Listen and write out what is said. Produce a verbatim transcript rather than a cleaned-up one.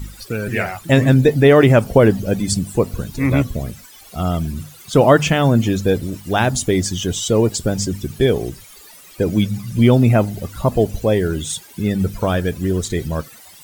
So, yeah. And, and they already have quite a, a decent footprint at mm-hmm. that point. Um, so our challenge is that lab space is just so expensive to build that we we only have a couple players in the private real estate market